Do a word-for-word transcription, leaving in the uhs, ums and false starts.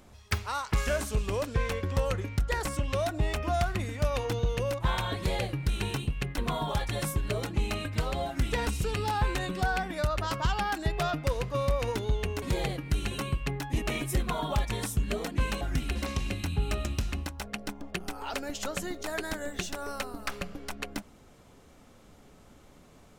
Ah, Jésù ló ní glory, Jésù ló ní glory o. Ayé mi ni mo wá, Jésù ló ní glory. Jésù ló ní glory o, bàbá ló ní gbogbo. Ayé mi, bíbí tí mo wá, Jésù ló ní glory. I'm a chosen generation.